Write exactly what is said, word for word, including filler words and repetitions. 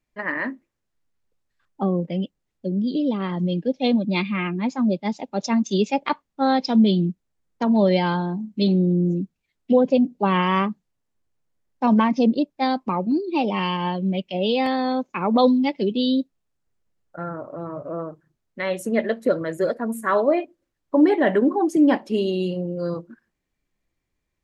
hả? Ừ, tớ nghĩ, tớ nghĩ là mình cứ thuê một nhà hàng ấy, xong người ta sẽ có trang trí set up ờ, cho mình, xong rồi ờ, mình mua thêm quà, xong mang thêm ít ờ, bóng hay là mấy cái ờ, pháo bông các thứ đi. ờ ờ ờ Này, sinh nhật lớp trưởng là giữa tháng sáu ấy, không biết là đúng hôm sinh nhật thì